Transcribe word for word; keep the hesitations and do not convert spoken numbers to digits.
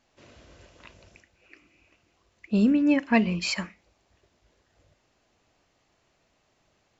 имени олеся